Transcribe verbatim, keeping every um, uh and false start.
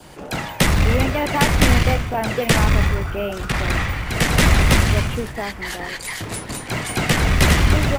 You didn't get attacked from the dick, so I'm getting off of your game, so get true stuff and guys.